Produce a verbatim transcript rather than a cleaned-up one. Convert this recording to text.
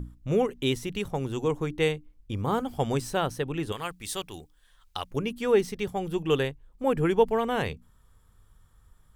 মোৰ এ.চি.টি. সংযোগৰ সৈতে ইমান সমস্যা আছে বুলি জনাৰ পিছতো আপুনি কিয় এ.চি.টি. সংযোগ ল'লে মই ধৰিব পৰা নাই।